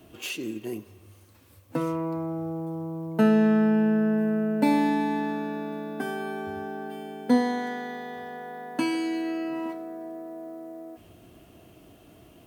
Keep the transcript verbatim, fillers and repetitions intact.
tuning.